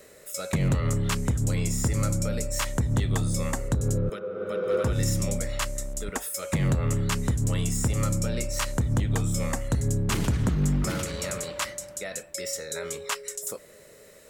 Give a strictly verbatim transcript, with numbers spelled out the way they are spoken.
fucking wrong. When you see my bullets, you go zoom. But but but bullets moving through the fucking room. When you see my bullets, you go zoom. Mommy, yummy, got a bitch salami. Fuck